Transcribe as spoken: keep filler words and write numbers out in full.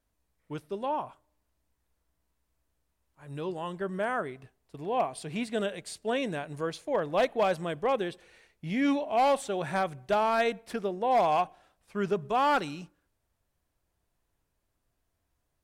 with the law. I'm no longer married to the law. So he's going to explain that in verse four. Likewise, my brothers, you also have died to the law through the body